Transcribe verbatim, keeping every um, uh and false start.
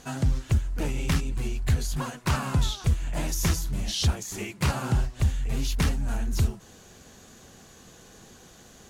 an, Baby, küss mein Arsch. Es ist mir scheißegal, ich bin ein Super.